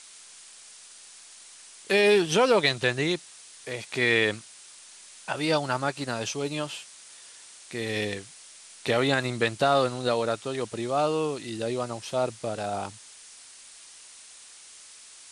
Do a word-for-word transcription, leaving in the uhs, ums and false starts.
Eh, yo lo que entendí es que había una máquina de sueños que, que habían inventado en un laboratorio privado y la iban a usar para,